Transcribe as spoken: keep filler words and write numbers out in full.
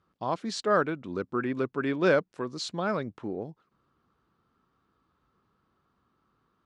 Off he started, lipperty-lipperty-lip, for the Smiling Pool.